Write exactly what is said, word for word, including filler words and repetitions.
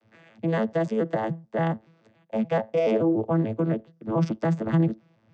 Niin näyttää siltä, että ehkä E U on niin kuin nyt noussut tästä vähän niin